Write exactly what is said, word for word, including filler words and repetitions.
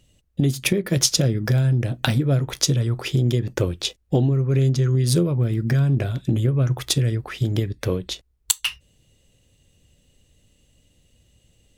Nikicweka ki kya Uganda ahi barikukirayo kuhinga ebitookye. Omuri burengyero bw'izooba bwa Uganda niyo barikukirayo kuhinga ebitookye.